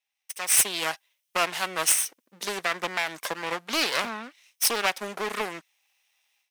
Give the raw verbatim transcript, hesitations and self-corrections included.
ska se vem hennes blivande man kommer att bli. Mm. Så är det att hon går runt